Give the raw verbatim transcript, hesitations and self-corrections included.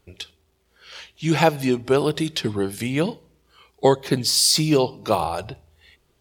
You have the ability to reveal or conceal God